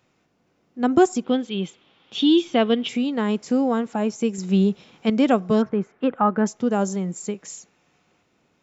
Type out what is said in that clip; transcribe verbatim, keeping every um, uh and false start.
number sequence is T seven three nine two one five six V and date of birth is eight August two thousand and six